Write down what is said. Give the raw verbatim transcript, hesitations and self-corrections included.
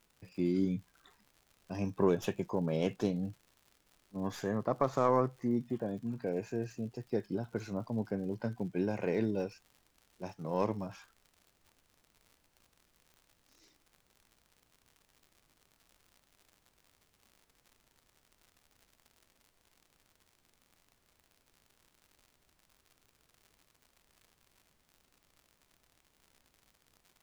Así, las imprudencias que cometen. No sé, ¿no te ha pasado a ti que también como que a veces sientes que aquí las personas como que no le gustan cumplir las reglas, las normas?